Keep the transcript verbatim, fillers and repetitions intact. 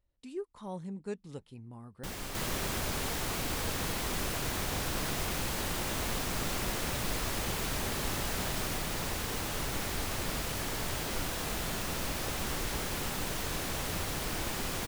Do you call him good-looking, Margaret?